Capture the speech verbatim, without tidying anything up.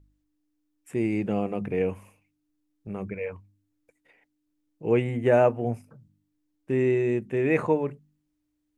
Sí, no, no creo, no creo. Oye, ya, pues, te, te dejo